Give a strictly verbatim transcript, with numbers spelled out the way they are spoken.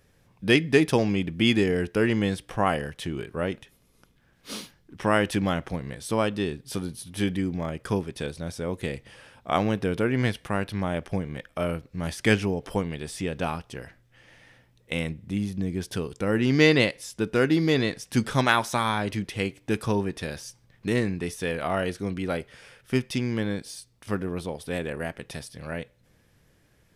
They they told me to be there thirty minutes prior to it, right? Prior to my appointment. So I did. So to, to do my COVID test. And I said, okay. I went there thirty minutes prior to my appointment, uh, my scheduled appointment to see a doctor. And these niggas took thirty minutes, the thirty minutes to come outside to take the COVID test. Then they said, all right, it's going to be like fifteen minutes for the results. They had that rapid testing, right?